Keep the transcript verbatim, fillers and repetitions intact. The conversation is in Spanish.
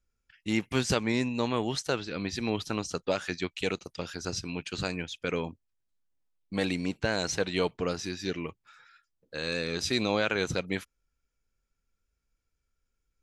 Y pues a mí no me gusta, pues, a mí sí me gustan los tatuajes, yo quiero tatuajes hace muchos años, pero me limita a ser yo, por así decirlo. Eh, sí, no voy a arriesgar mi